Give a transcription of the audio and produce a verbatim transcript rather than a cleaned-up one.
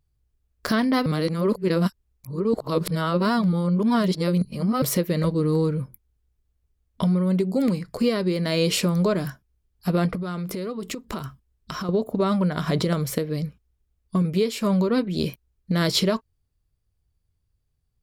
kandi amara n'orukubira naaba aha mondo mwari kinyabwenge Museveni oburooro. Omurundi gumwe ku yabaire nayeshongora abantu bamuteera obucupa ahabw'okuba ngu nahagira Museveni. Omu byeshongoro bye nakira